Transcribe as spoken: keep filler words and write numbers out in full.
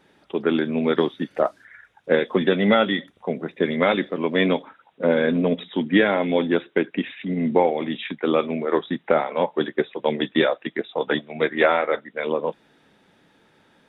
delle numerosità. Eh, con gli animali, con questi animali perlomeno, eh, non studiamo gli aspetti simbolici della numerosità, no? Quelli che sono mediati, che sono dai numeri arabi nella nostra